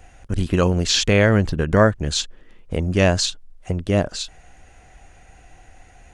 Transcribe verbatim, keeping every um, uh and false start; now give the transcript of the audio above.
but he could only stare into the darkness and guess and guess.